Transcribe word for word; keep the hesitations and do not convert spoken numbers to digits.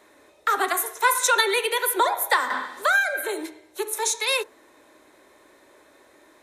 Aber das ist fast schon ein legendäres Monster. Wahnsinn! Jetzt verstehe ich.